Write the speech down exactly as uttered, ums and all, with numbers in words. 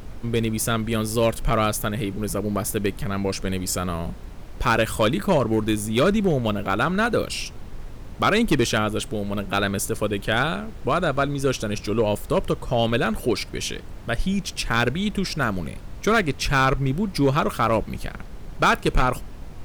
بنویسن بیان زارت پرا از تن حیوان زبون بسته بکنن باش بنویسن ها. پر خالی کاربرد زیادی به عنوان قلم نداشت. برای اینکه بشه ازش به عنوان قلم استفاده کرد باید اول میذاشتنش جلو آفتاب تا کاملا خشک بشه و هیچ چربی توش نمونه، چون اگه چرب می بود جوهر رو خراب میکرد. بعد که پر